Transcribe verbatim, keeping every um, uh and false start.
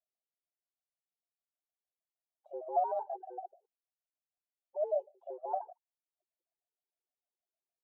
Tu vois, oui, tu vois.